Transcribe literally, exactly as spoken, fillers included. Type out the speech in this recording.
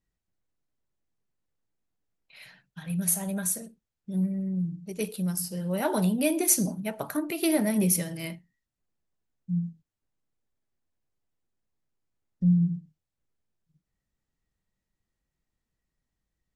あります、あります。うん、出てきます。親も人間ですもん。やっぱ完璧じゃないんですよね。うん、うん、